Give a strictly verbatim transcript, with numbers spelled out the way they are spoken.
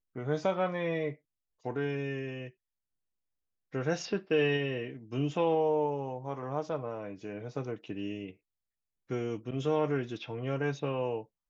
그 회사 간의 거래를 했을 때 문서화를 하잖아, 이제 회사들끼리. 그 문서화를 이제 정렬해서